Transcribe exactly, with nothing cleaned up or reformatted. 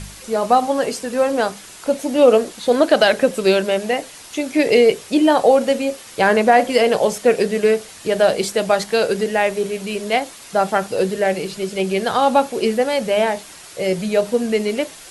Ya ben buna işte diyorum ya, katılıyorum. Sonuna kadar katılıyorum hem de. Çünkü e, illa orada bir, yani belki de hani Oscar ödülü ya da işte başka ödüller verildiğinde, daha farklı ödüller de işin içine girdiğinde, aa bak bu izlemeye değer e, bir yapım denilip